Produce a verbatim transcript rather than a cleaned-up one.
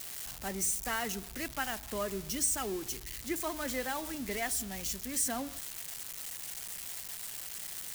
para estágio preparatório de saúde. De forma geral, o ingresso na instituição